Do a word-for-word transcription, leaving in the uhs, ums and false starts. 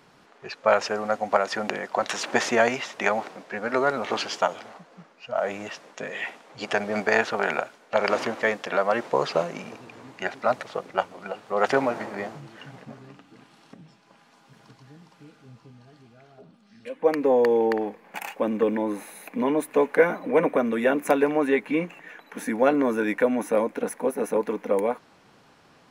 es para hacer una comparación de cuántas especies hay, digamos, en primer lugar en los dos estados, ¿no? O sea, ahí, este, y también ver sobre la, la relación que hay entre la mariposa y, y las plantas, o la, la floración más bien. Ya cuando, cuando nos, no nos toca, bueno, cuando ya salimos de aquí, pues igual nos dedicamos a otras cosas, a otro trabajo.